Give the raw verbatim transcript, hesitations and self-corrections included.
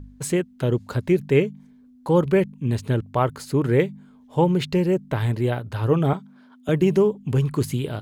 ᱥᱮᱫ ᱛᱟᱹᱨᱩᱵᱽ ᱠᱷᱟᱹᱛᱤᱨᱛᱮ ᱠᱚᱨᱵᱮᱴ ᱱᱮᱥᱱᱟᱞ ᱯᱟᱨᱠ ᱥᱩᱨ ᱨᱮ ᱦᱳᱢ ᱥᱴᱮ ᱨᱮ ᱛᱟᱦᱮᱱ ᱨᱮᱭᱟᱜ ᱫᱷᱟᱨᱚᱱᱟ ᱟᱹᱰᱤ ᱫᱚ ᱵᱟᱹᱧ ᱠᱩᱥᱤᱭᱟᱜᱼᱟ ᱾